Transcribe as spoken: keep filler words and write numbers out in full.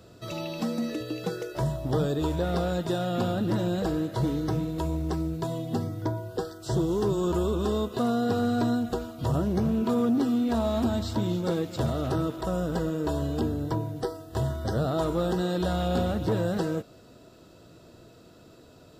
वरिला जानकी स्वरूप भंगुनिया शिव चाप रावण लाज